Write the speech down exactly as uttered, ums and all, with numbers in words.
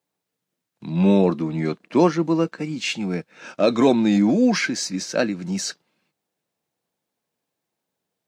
Морда у нее тоже была коричневая, огромные уши свисали вниз.